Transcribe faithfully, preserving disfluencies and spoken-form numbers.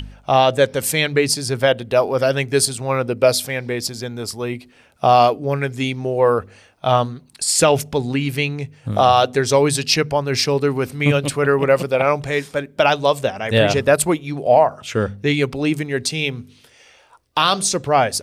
uh, that the fan bases have had to deal with. I think this is one of the best fan bases in this league. Uh, one of the more um, self-believing. Mm. Uh, there's always a chip on their shoulder with me on Twitter or whatever that I don't pay. But but I love that. I yeah. appreciate it. That's what you are. Sure. That you believe in your team. I'm surprised.